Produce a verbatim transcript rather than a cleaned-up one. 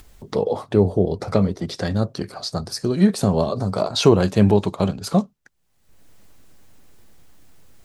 と両方を高めていきたいなっていう感じなんですけど、ゆうきさんはなんか将来展望とかあるんですか？